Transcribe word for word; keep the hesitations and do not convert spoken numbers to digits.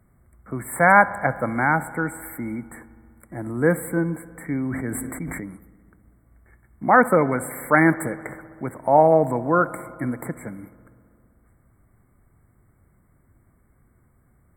who sat at the Master's feet and listened to his teaching. Martha was frantic with all the work in the kitchen.